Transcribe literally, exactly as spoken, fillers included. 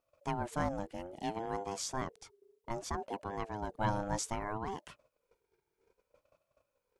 They were fine-looking even when they slept, and some people never look well unless they are awake.